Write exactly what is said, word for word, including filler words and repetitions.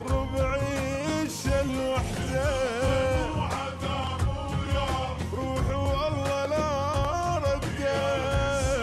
ربعيش الوحدة